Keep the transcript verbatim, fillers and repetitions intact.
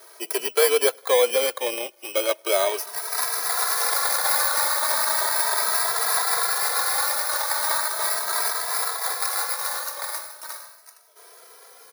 e che vi prego di accogliere con un bel applauso.